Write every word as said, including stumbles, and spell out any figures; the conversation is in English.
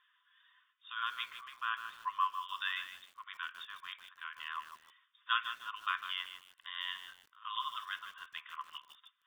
So I've been coming back from our holidays, probably about two weeks ago now, starting to settle back in, and a lot of the rhythm has been kind of lost.